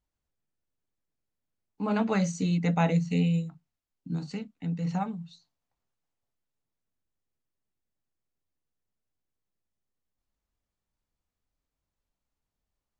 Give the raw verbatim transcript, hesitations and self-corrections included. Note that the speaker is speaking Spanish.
Bueno, pues si te parece, no sé, empezamos.